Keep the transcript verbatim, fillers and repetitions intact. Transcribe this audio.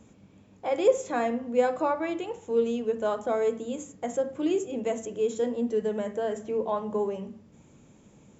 at this time we are cooperating fully with the authorities as a police investigation into the matter is still ongoing